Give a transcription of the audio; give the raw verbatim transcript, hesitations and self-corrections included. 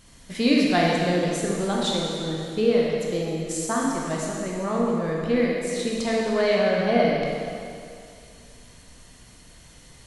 Confused by his notice and blushing from the fear of its being excited by something wrong in her appearance, she turned away her head.